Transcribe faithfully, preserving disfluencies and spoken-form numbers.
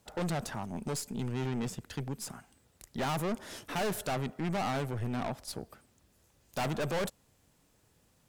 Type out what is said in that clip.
untertan und mussten ihm regelmäßig Tribut zahlen. Jahwe half David überall, wohin er auch zog. David erbeutete